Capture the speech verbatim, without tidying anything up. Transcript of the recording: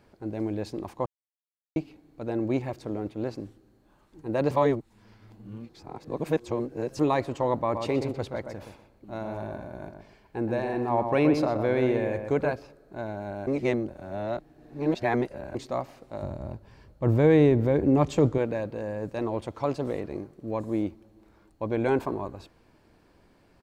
and then we listen. Of course, we speak, but then we have to learn to listen. And that is how you mm-hmm. like to talk about changing perspective. Uh, and then our brains are very uh, good at uh, stuff, uh, but very, very not so good at uh, then also cultivating what we what we learn from others.